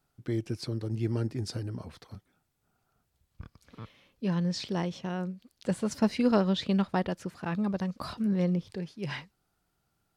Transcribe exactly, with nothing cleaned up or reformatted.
betet, sondern jemand in seinem Auftrag. Johannes Schleicher, das ist verführerisch, hier noch weiter zu fragen, aber dann kommen wir nicht durch Ihr